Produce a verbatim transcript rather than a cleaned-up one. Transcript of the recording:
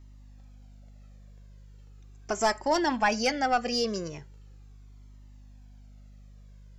по законам военного времени